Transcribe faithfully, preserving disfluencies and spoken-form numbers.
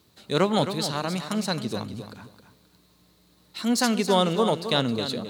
여러분, 어떻게 사람이 항상 기도합니까? 항상 기도하는 건 어떻게 하는 거죠?